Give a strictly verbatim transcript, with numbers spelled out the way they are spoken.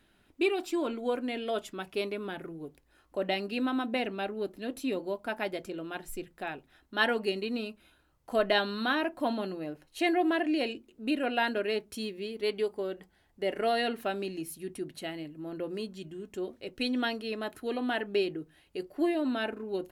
biro chiwo luor ne loch makende mar ruoth koda ngima maber ma ruoth notiyogo kaka jatelo mar sirkal mar ogendini koda mar Commonwealth. Chenro mar liel biro landore e T V, redio kod The Royal Family's YouTube channel mondo mi ji duto e piny mangima thuolo mar bedo e kuyo mar ruoth